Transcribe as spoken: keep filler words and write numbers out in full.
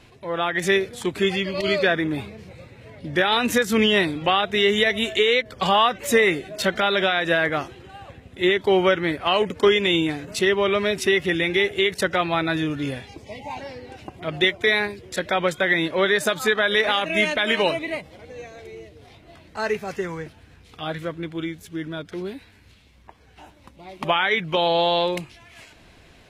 और आगे से सुखी जी भी पूरी तैयारी में। ध्यान से सुनिए, बात यही है कि एक हाथ से छक्का लगाया जाएगा एक ओवर में, आउट कोई नहीं है। छह बॉलों में छह खेलेंगे, एक छक्का मारना जरूरी है। अब देखते हैं छक्का बचता कि नहीं। और ये सबसे पहले आपकी पहली बॉल, आरिफ आते हुए, आरिफ अपनी पूरी स्पीड में आते हुए, वाइड बॉल।